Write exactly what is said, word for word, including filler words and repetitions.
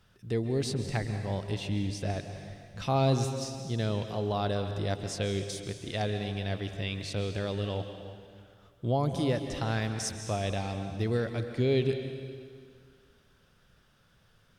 There were some technical issues that caused, you know, a lot of the episodes with the editing and everything, so they're a little wonky at times, but um, they were a good